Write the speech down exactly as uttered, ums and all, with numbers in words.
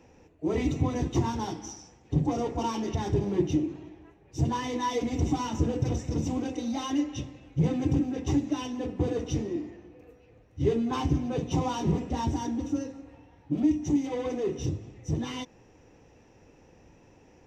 ወሪት ኮረቻናት ትቆረቆራለች አትመችም ስላይና ይጥፋ ስለጥርስ ጥርስ ውለቅ እያለች የምትመች ሕግ አልነበረችም የማትመቸዋን ሕግ አሳልፈ ምቹ የሆነች ስላይ